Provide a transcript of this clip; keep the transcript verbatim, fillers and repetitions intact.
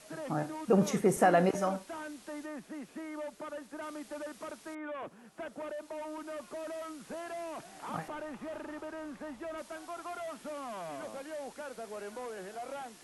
Ouais. Donc tu fais ça à la maison. Ouais.